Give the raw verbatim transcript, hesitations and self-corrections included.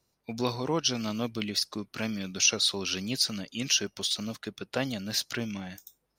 Облагороджена Нобелівською премією душа Солженіцина іншої постановки питання не сприймає.